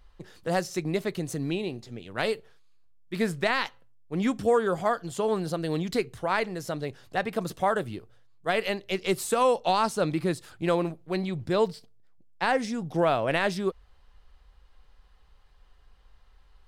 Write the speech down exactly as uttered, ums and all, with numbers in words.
that has significance and meaning to me, right? Because that, when you pour your heart and soul into something, when you take pride into something, that becomes part of you, right? And it, it's so awesome because, you know, when, when you build, as you grow and as you